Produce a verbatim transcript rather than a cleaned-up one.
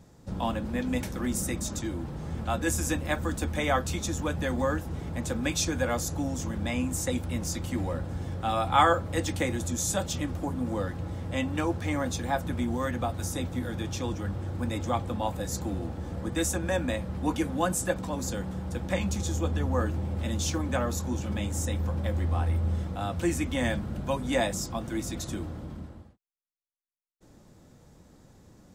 on Amendment three sixty-two. Uh, this is an effort to pay our teachers what they're worth and to make sure that our schools remain safe and secure. Uh, our educators do such important work, and no parent should have to be worried about the safety of their children when they drop them off at school. With this amendment, we'll get one step closer to paying teachers what they're worth and ensuring that our schools remain safe for everybody. Uh, please again, vote yes on three sixty-two.